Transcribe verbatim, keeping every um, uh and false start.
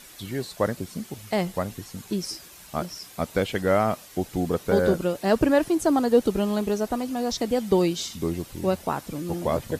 dias? quarenta e cinco? É. quarenta e cinco. Isso. A, isso. Até chegar outubro, até... Outubro. É o primeiro fim de semana de outubro, eu não lembro exatamente, mas acho que é dia dois. dois de outubro. Ou é quatro. Ou quatro.